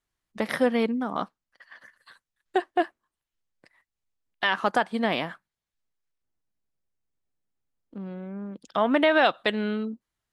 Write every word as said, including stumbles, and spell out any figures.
เบคเคอร์เรนต์เหรออ่ะเขาจัดที่ไหนอ่ะอืมอ๋อไม่ได้แบบเป็น